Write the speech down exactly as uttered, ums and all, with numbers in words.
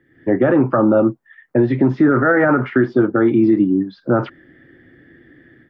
you're getting from them. And as you can see, they're very unobtrusive, very easy to use. And that's